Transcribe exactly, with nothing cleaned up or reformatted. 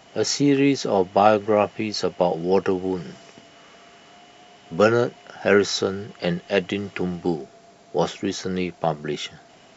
a series of biographies about Walter Woon, Bernard Harrison and Edwin Thumboo was recently published.